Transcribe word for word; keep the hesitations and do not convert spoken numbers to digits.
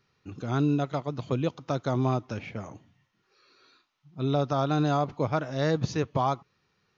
कअन्नका क़द खुलिक़्ता कमा तशाउ। अल्लाह ताला ने आपको हर ऐब से पाक